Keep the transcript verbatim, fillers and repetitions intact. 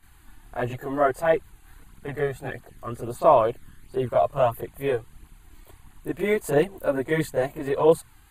as you can rotate the gooseneck onto the side, so you've got a perfect view. The beauty of the gooseneck is it also